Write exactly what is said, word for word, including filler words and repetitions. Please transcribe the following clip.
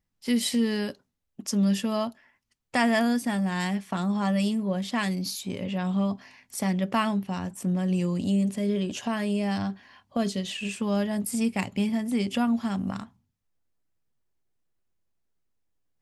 就是怎么说，大家都想来繁华的英国上学，然后想着办法怎么留英，在这里创业啊，或者是说让自己改变一下自己状况吧。